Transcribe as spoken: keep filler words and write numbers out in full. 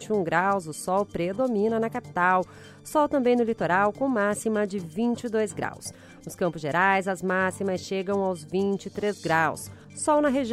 vinte e um graus, o sol predomina na capital. Sol também no litoral, com máxima de vinte e dois graus. Nos Campos Gerais, as máximas chegam aos vinte e três graus. Sol na região